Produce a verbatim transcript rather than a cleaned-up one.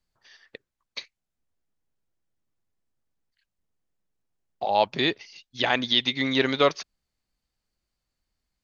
Abi yani yedi gün yirmi dört